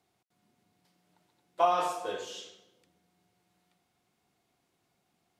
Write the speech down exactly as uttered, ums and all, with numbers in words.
Pasterz.